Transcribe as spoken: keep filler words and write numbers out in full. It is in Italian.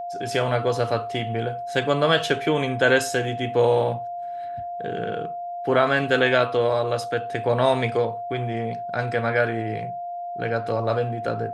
sia una cosa fattibile. Secondo me c'è più un interesse di tipo eh, puramente legato all'aspetto economico, quindi anche magari legato alla vendita de-